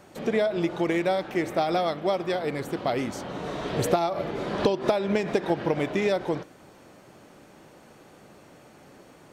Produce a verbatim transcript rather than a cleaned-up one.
Industria licorera que está a la vanguardia en este país, está totalmente comprometida con